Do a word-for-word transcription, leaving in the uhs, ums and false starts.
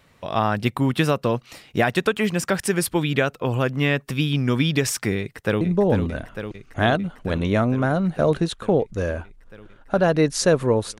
A děkuju ti za to. Já tě totiž dneska chci vyspovídat ohledně tvý nový desky, kterou... In Bourne, and when the young man held his court there, had added several